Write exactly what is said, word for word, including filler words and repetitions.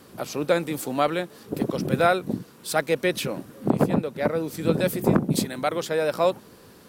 Absolutamente infumable que Cospedal saque pecho diciendo que ha reducido el déficit y sin embargo se haya dejado